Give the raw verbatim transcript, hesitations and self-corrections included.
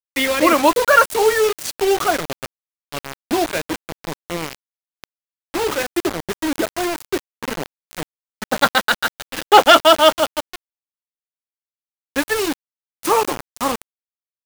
俺元からそういう思考回路農家やってるうん、農家やってるも別に野菜は作ってる別にサラダもサラダ